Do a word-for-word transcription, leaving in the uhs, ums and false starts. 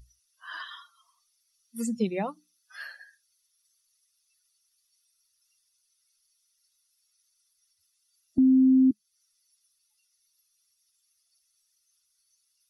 무슨 일이야?